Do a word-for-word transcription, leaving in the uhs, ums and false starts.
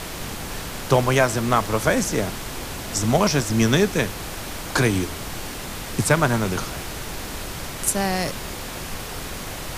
то моя земна професія зможе змінити країну. І це мене надихає. Це